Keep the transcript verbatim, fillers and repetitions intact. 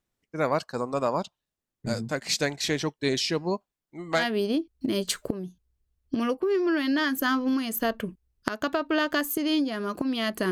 de var, kadında da var. Hı E, hı. ta- kişiden kişiye çok değişiyor bu. Ben abiri n'ekikumi mu lukumi mu lwenda nsanvu mu esatu akapapula ka siringi amakumi ataano